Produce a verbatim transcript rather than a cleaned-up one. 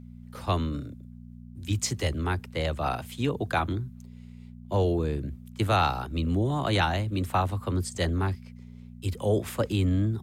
kom vi til Danmark, da jeg var fire år gammel. Og øh, det var min mor og jeg. Min far var kommet til Danmark et år forinden,